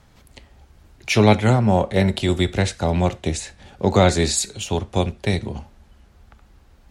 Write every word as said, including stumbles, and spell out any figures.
Ĉu la dramo, en kiu vi preskaŭ mortis, okazis sur pontego?